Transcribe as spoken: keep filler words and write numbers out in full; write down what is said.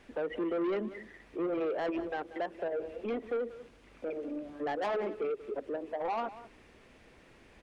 para decirlo bien, eh, hay una plaza de ciencias en la nave, que es la planta A,